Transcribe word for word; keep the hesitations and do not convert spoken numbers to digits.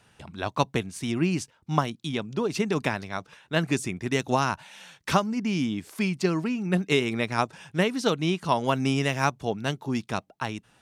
แล้วก็เป็นซีรีส์ใหม่เอี่ยมด้วยเช่นเดียวกันนะครับนั่นคือสิ่งที่เรียกว่าคำนี้ดี featuring นั่นเองนะครับในอีพิโซดนี้ของวันนี้นะครับผมนั่งคุยกับไอ